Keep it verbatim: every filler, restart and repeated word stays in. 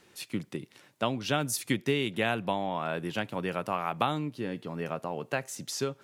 difficulté. Donc, gens en difficulté égale, bon, euh, des gens qui ont des retards à la banque, qui ont des retards aux taxes, et puis ça.